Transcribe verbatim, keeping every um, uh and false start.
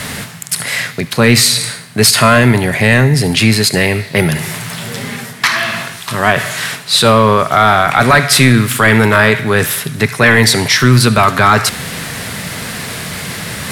We place this time in your hands. In Jesus' name, amen. All right. So uh, I'd like to frame the night with declaring some truths about God.